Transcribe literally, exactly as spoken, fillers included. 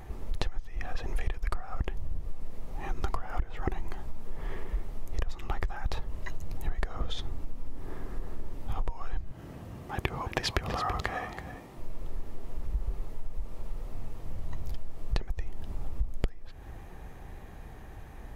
Timothy has invaded the crowd, and the crowd is running. He doesn't like that. Here he goes. Oh boy. I do hope these people are okay. Timothy, please.